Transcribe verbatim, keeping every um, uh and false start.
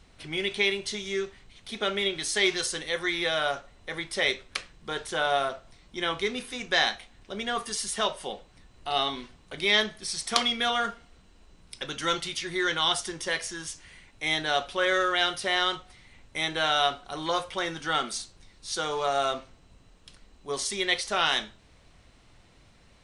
communicating to you. Keep on meaning to say this in every uh, every tape, but uh, you know, give me feedback. Let me know if this is helpful. Um, again, this is Tony Miller. I'm a drum teacher here in Austin, Texas, and a player around town, and uh, I love playing the drums. So uh, we'll see you next time.